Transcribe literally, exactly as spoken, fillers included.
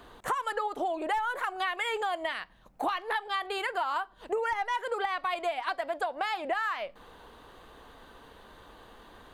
เข้ามาดูถูกอยู่ได้ว่าทำงานไม่ได้เงินน่ะขวัญทำงานดีนะเหรอดูแลแม่ก็ดูแลไปเด็กเอาแต่เป็นจบแม่อยู่ได้